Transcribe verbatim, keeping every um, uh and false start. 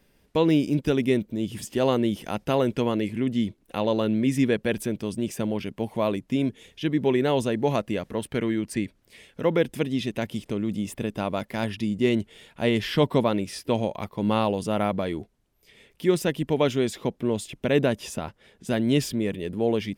Plný inteligentných, vzdelaných a talentovaných ľudí, ale len mizivé percento z nich sa môže pochváliť tým, že by boli naozaj bohatí a prosperujúci. Robert tvrdí, že takýchto ľudí stretáva každý deň a je šokovaný z toho, ako málo zarábajú. Kiyosaki považuje schopnosť predať sa za nesmierne dôležitú.